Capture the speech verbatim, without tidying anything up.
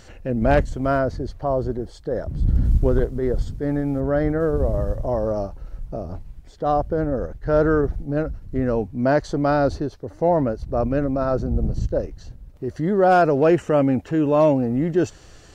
and maximize his positive steps, whether it be a spin in the reiner or, or a, a stopping or a cutter. You know, maximize his performance by minimizing the mistakes. If you ride away from him too long and you just